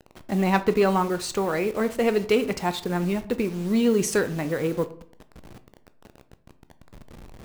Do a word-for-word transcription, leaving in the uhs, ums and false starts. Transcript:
and they have to be a longer story, or if they have a date attached to them, you have to be really certain that you're able